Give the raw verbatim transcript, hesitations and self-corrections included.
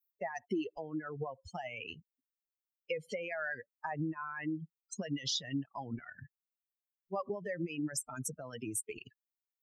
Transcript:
that the owner will play if they are a non-clinician owner? What will their main responsibilities be?